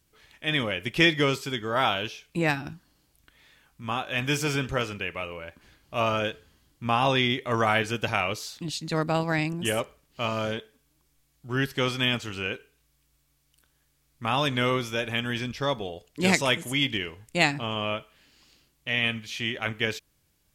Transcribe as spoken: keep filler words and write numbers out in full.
Anyway, the kid goes to the garage. Yeah. Mo- and this is in present day, by the way. Uh, Molly arrives at the house. And she doorbell rings. Yep. Uh, Ruth goes and answers it. Molly knows that Henry's in trouble, just yeah, like we do. Yeah. Uh, and she, I guess,